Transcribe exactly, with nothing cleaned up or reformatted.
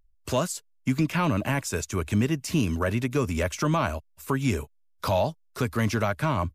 Plus, you can count on access to a committed team ready to go the extra mile for you. Call, click Grainger dot com,